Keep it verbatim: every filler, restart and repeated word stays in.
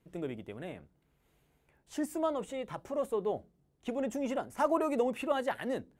등급이기 때문에 실수만 없이 다 풀었어도 기본의 충실한 사고력이 너무 필요하지 않은